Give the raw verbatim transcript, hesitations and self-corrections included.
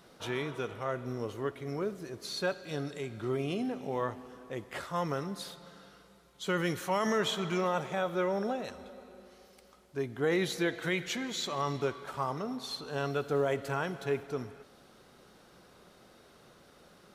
that Hardin was working with. It's set in a green or a commons, serving farmers who do not have their own land. They graze their creatures on the commons and at the right time take them